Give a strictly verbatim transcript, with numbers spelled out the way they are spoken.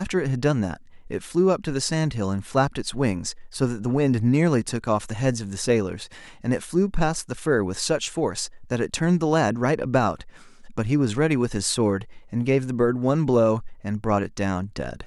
After it had done that, it flew up to the sandhill and flapped its wings, so that the wind nearly took off the heads of the sailors, and it flew past the fir with such force that it turned the lad right about. But he was ready with his sword, and gave the bird one blow, and brought it down dead.